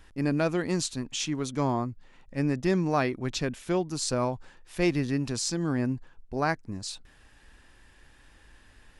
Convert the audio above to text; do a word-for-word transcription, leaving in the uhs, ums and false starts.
In another instant she was gone, and the dim light which had filled the cell faded into simmering blackness.